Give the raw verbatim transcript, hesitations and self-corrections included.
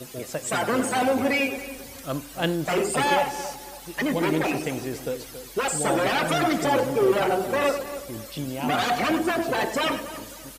साधन सामुग्री um, and पैसा आणि one of the interesting things is that या सगळ्याचा विचार केल्यानंतर मराठ्यांचा त्याच्या